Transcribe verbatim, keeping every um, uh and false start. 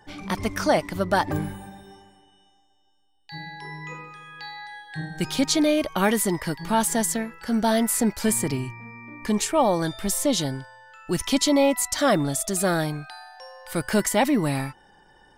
at the click of a button. The KitchenAid Artisan Cook Processor combines simplicity, control, and precision with KitchenAid's timeless design. For cooks everywhere,